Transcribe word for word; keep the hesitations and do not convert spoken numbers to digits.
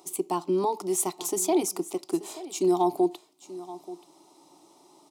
C'est par manque de cercle social? Est-ce que peut-être que tu ne rencontres